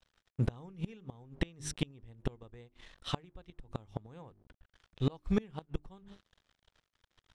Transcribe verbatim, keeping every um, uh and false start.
downhill mountain scheme ইভেণ্টৰ বাবে শাৰী পাতি থকাৰ সময়ত লক্ষ্মীৰ হাত দুখন